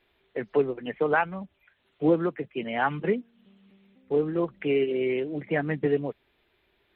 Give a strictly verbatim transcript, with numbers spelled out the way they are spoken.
el pueblo venezolano, pueblo que tiene hambre, pueblo que últimamente vemos